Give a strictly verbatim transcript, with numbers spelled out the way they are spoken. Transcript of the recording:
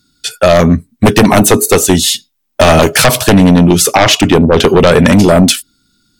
ähm, mit dem Ansatz, dass ich äh, Krafttraining in den U S A studieren wollte oder in England,